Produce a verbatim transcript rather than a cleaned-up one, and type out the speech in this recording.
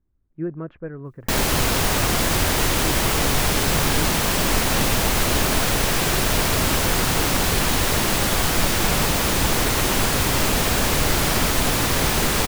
You had much better look at her.